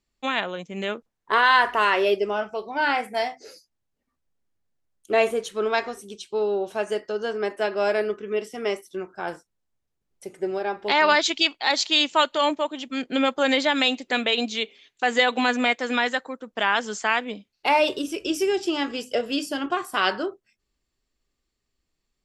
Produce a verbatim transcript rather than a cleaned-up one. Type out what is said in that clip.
com ela, entendeu? Ah, tá. E aí demora um pouco mais, né? Aí você, tipo, não vai conseguir, tipo, fazer todas as metas agora no primeiro semestre, no caso. Tem que demorar um É, pouco. eu acho que acho que faltou um pouco de, no meu planejamento também de fazer algumas metas mais a curto prazo, sabe? É, isso, isso que eu tinha visto. Eu vi isso ano passado.